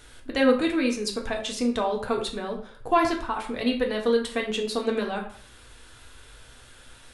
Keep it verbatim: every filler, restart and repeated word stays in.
But there were good reasons for purchasing Dorlcote Mill, quite apart from any benevolent vengeance on the miller.